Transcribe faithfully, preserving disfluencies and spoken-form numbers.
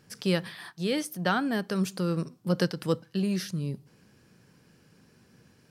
Есть данные о том, что вот этот вот лишний